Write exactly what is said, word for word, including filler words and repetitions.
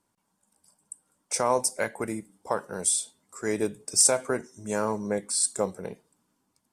Childs Equity Partners created the separate Meow Mix company.